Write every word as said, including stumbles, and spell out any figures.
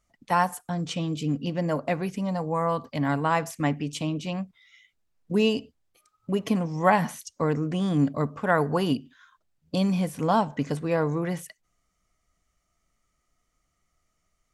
That's unchanging. Even though everything in the world, in our lives might be changing, we, we can rest or lean or put our weight in his love because we are rooted